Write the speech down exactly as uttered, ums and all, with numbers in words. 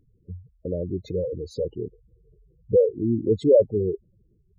and I'll get to that in a second. But we, what you have to